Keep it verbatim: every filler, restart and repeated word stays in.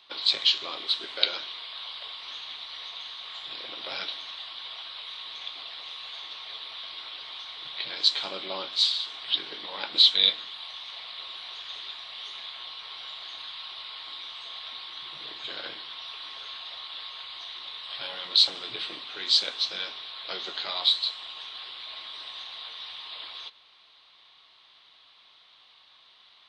That textured line looks a bit better. Yeah, not bad. Okay, it's coloured lights, gives it a bit more atmosphere. Okay. Play around with some of the different presets there. Overcast.